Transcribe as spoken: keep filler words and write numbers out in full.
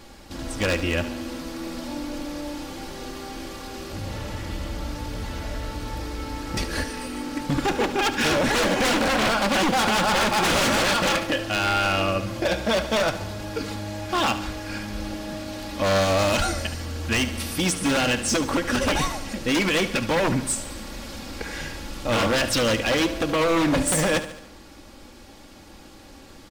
It's a good idea. um, huh. Uh, they feasted on it so quickly. They even ate the bones. Oh, uh, rats are like, I ate the bones.